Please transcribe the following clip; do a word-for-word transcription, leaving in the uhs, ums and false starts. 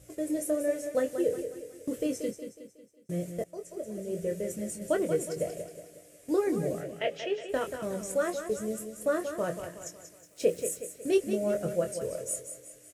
for business owners like you, who faced a movement that ultimately made their business what it is today. Learn more at chase.com slash business slash podcast. Chase, make more of what's yours.